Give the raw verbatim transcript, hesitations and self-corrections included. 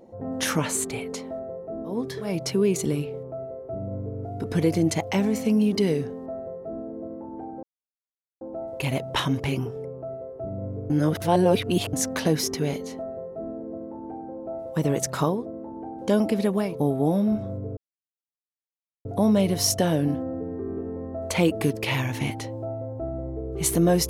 Trust it. Hold way too easily. But put it into everything you do. Get it pumping. No is close to it. Whether it's cold, don't give it away, or warm, or made of stone, take good care of it. It's the most